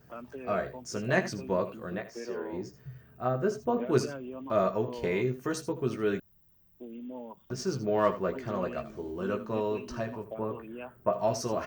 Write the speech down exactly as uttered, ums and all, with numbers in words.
All right. So next book or next series, uh, this book was uh, okay. First book was really. This is more of like kind of like a political type of book, but also